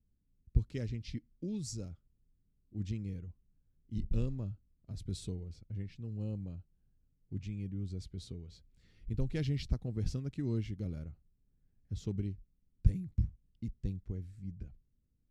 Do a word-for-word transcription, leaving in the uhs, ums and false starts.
Porque a gente usa o dinheiro e ama as pessoas. A gente não ama o dinheiro e usa as pessoas. Então o que a gente está conversando aqui hoje, galera, é sobre tempo. E tempo é vida.